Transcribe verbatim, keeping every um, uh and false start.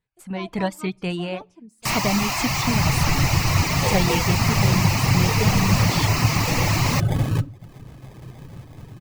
말씀을 들었을 때에 사단을 지키어서 저희에게 그분의 말씀을 빼앗는 것이요